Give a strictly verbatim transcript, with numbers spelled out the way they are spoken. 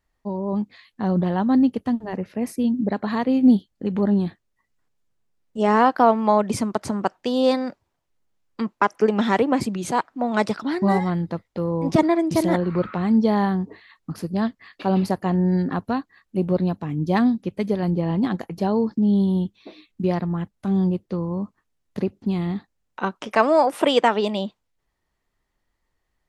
Oh, ah, udah lama nih kita nggak refreshing. Berapa hari nih liburnya? Ya, kalau mau disempet-sempetin empat lima hari masih bisa. Mau ngajak kemana? Wah, mantap tuh. Bisa Rencana-rencana. libur panjang. Maksudnya kalau misalkan apa liburnya panjang, kita jalan-jalannya agak jauh nih, biar mateng gitu tripnya. Oke, kamu free tapi ini.